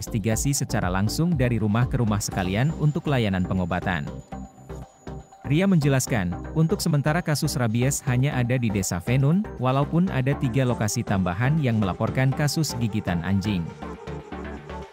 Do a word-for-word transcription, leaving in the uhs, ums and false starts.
investigasi secara langsung dari rumah ke rumah sekalian untuk layanan pengobatan. Ria menjelaskan, untuk sementara kasus rabies hanya ada di Desa Venun, walaupun ada tiga lokasi tambahan yang melaporkan kasus gigitan anjing.